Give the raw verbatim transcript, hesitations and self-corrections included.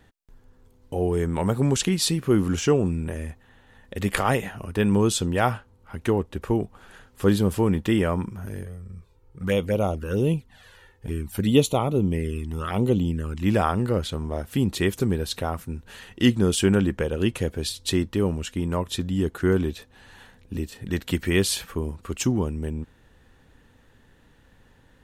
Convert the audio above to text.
Og, øh, og man kan måske se på evolutionen af, af det grej, og den måde, som jeg har gjort det på, for ligesom at få en idé om, øh, hvad, hvad der er hvad, ikke? Øh, fordi jeg startede med noget ankerline og et lille anker, som var fint til eftermiddagskaffen. Ikke noget synderlig batterikapacitet, det var måske nok til lige at køre lidt, lidt, lidt G P S på, på turen, men